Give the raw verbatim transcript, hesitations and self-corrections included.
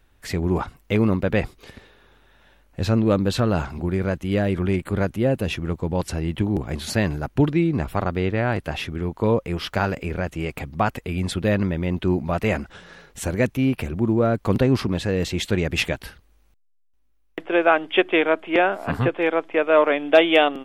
Segurua, egunon Pepe. Esan duan bezala, guri irratia, Irulegiko irratia eta Xiberuko botza ditugu, hain zuzen, Lapurdi, Nafarra Beherea eta Xiberuko Euskal irratiek bat egin zuten mementu batean. Zergatik, helburua, konta iguzu mesedez historia pixkat. Etre da Antxete irratia, Antxete irratia da horrein daian